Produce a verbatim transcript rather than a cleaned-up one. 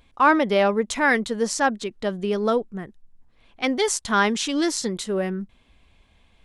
Armadale returned to the subject of the elopement, and this time she listened to him.